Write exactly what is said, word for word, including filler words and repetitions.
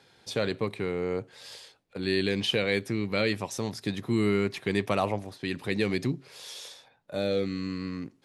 sûr, à l'époque, euh, les lunchers et tout, bah oui, forcément, parce que du coup, euh, tu connais pas l'argent pour se payer le premium et tout. Euh,